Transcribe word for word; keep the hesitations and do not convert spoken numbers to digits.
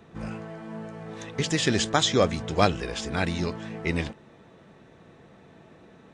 Este es el espacio habitual del escenario en el